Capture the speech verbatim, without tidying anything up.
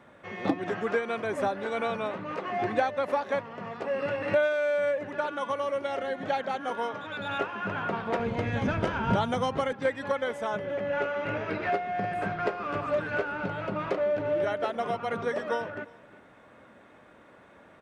lamb ji guddee na ndeysaan ñu nga noonu Ibou Ndiaye koy fàqet Ibou daan na ko loolu leer na Ibou Ndiaye daan na ko daan na ko pare jéggi ko ndeysaan Ibou Ndiaye daan na ko pare jéggi ko